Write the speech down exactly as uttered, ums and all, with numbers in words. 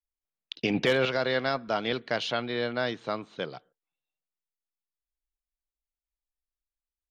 Interesgarriena Daniel Cassany-rena izan zela.